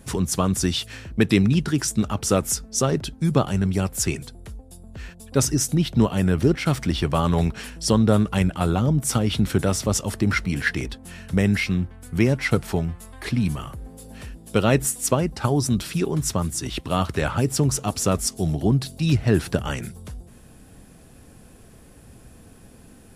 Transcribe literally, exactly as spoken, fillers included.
fünfundzwanzig mit dem niedrigsten Absatz seit über einem Jahrzehnt. Das ist nicht nur eine wirtschaftliche Warnung, sondern ein Alarmzeichen für das, was auf dem Spiel steht: Menschen, Wertschöpfung, Klima. Bereits zweitausendvierundzwanzig brach der Heizungsabsatz um rund die Hälfte ein.